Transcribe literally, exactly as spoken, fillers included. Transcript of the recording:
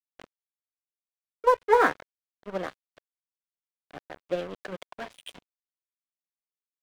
What one? You will ask. That's a very good question.